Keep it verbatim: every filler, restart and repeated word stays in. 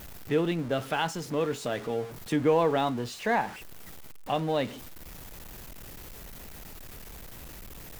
building the fastest motorcycle to go around this track. I'm like,